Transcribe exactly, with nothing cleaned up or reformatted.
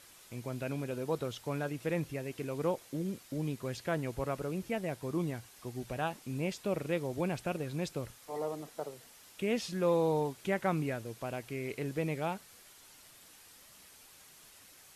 En cuanto a número de votos, con la diferencia de que logró un único escaño por la provincia de A Coruña, que ocupará Néstor Rego. Buenas tardes, Néstor. Hola, buenas tardes. ¿Qué es lo que ha cambiado para que el B N G